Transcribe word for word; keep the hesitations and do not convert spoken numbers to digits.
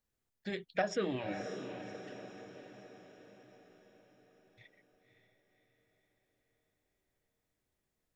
对，但是我